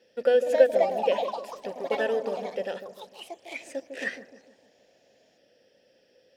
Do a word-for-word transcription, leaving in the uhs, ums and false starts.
向かう姿を見て、ずっとここだろうと思ってた。そっか。